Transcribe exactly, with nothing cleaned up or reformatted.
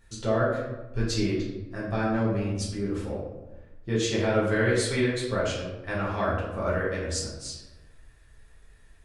was dark, petite, and by no means beautiful, yet she had a very sweet expression and a heart of utter innocence.